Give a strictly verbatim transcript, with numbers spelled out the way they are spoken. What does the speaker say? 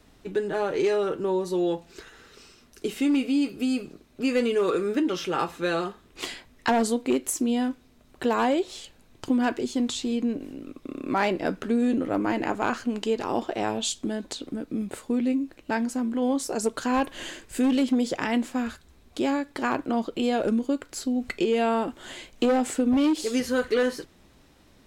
Ich bin da eher nur so, ich fühle mich wie, wie, wie wenn ich nur im Winterschlaf wäre. Aber so geht's mir gleich. Drum habe ich entschieden, mein Erblühen oder mein Erwachen geht auch erst mit, mit dem Frühling langsam los. Also gerade fühle ich mich einfach, ja, gerade noch eher im Rückzug, eher, eher für mich. Ja, wie so